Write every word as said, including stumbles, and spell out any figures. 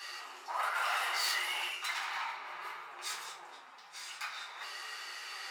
What I see